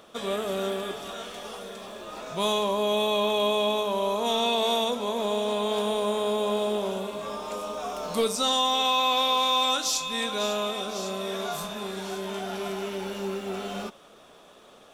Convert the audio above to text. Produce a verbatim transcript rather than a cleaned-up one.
گذاشتی رفتی